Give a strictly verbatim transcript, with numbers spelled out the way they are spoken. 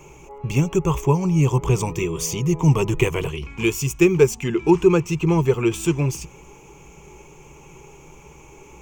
bien que parfois on y ait représenté aussi des combats de cavalerie. Le système bascule automatiquement vers le second cycle.